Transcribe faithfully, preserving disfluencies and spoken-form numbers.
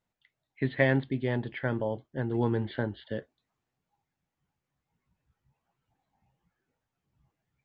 His hands began to tremble, and the woman sensed it.